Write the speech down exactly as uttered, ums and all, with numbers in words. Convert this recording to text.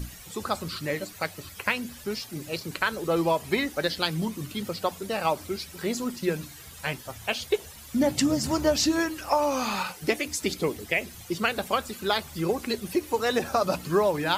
So krass und schnell, dass praktisch kein Fisch ihn essen kann oder überhaupt will, weil der Schleim Mund und Kiemen verstopft und der Raubfisch resultierend einfach erstickt. Natur ist wunderschön. Oh. Der fixt dich tot, okay? Ich meine, da freut sich vielleicht die Rotlippen-Fickforelle, aber Bro, ja?